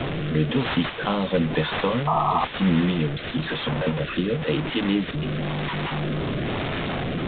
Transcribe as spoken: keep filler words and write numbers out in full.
Le touriste Aaron Persson estime lui aussi que son compatriote a été lésé.